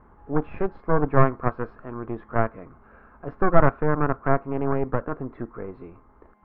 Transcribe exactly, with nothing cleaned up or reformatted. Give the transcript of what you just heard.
which should slow the drawing process and reduce cracking. I still got a fair amount of cracking anyway, but nothing too crazy.